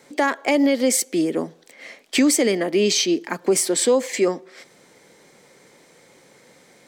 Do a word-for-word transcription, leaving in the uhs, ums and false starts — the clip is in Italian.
è nel respiro. Chiuse le narici a questo soffio